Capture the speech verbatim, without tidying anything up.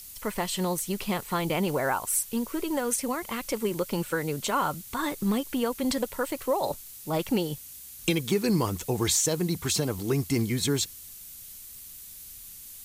Professionals you can't find anywhere else, including those who aren't actively looking for a new job, but might be open to the perfect role, like me. In a given month, over seventy percent of LinkedIn users